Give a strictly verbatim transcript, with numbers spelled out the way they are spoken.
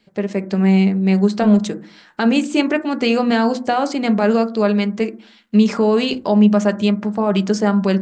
Perfecto, me, me gusta mucho. A mí siempre, como te digo, me ha gustado, sin embargo, actualmente mi hobby o mi pasatiempo favorito se han vuelto